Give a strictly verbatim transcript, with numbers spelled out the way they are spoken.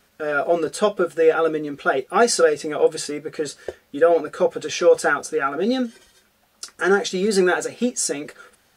uh, on the top of the aluminium plate, isolating it obviously because you don't want the copper to short out to the aluminium, and actually using that as a heat sink